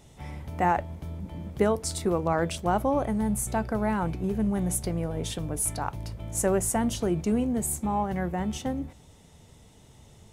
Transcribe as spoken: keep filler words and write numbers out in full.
that built to a large level and then stuck around even when the stimulation was stopped. So essentially, doing this small intervention